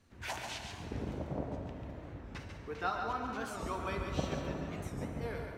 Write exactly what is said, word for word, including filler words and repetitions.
With that one, let's go away to shift it into the air.